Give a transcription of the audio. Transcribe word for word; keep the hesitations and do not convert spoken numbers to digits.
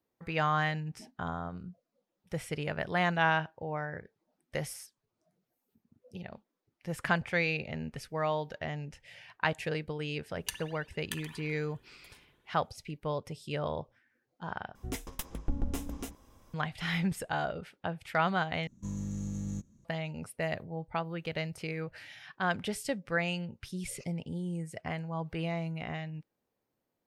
beyond um, the city of Atlanta or this, you know, this country and this world. And I truly believe like the work that you do helps people to heal uh, lifetimes of, of trauma and things that we'll probably get into um, just to bring peace and ease and well-being and